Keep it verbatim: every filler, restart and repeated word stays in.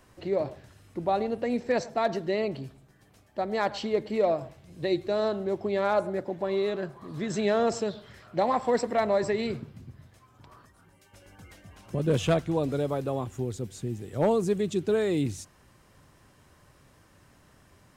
Aqui, ó. Tubalina tá infestado de dengue. Tá minha tia aqui, ó, deitando, meu cunhado, minha companheira, vizinhança. Dá uma força pra nós aí. Pode deixar que o André vai dar uma força pra vocês aí. onze e vinte e três.